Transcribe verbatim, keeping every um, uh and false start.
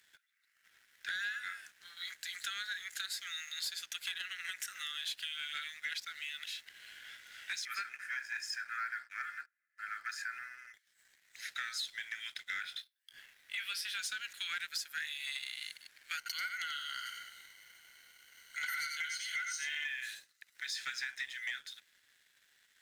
É, então, então assim, não sei se eu tô querendo muito não, acho que é um gasto a menos. É, se você não faz esse cenário agora, né? Melhor você não ficar assumindo nenhum outro gasto. E você já sabe qual área você vai atuar na... Eu pensei em fazer, pensei em fazer atendimento